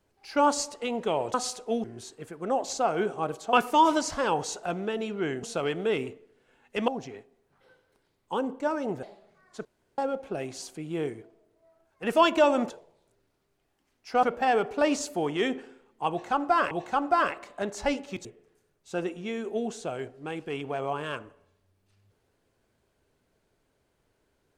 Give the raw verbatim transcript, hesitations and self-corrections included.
Trust in God. Trust all. If it were not so, I'd have told. My Father's house are many rooms, so in me. In my you, I'm going there to prepare a place for you. And if I go and try to prepare a place for you, I will come back. I will come back and take you to, so that you also may be where I am.